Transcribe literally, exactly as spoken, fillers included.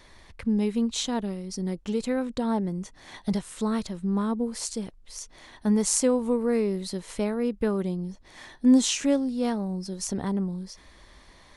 moving shadows and a glitter of diamond and a flight of marble steps and the silver roofs of fairy buildings and the shrill yells of some animals.